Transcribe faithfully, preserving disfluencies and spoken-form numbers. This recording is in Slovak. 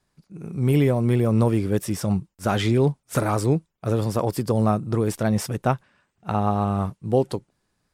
milión, milión nových vecí som zažil zrazu a zrazu som sa ocitol na druhej strane sveta a bol to